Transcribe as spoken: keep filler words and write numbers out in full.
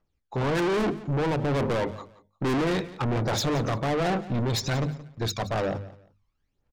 Coeu molt a poc a poc, primer amb la cassola tapada i més tard destapada.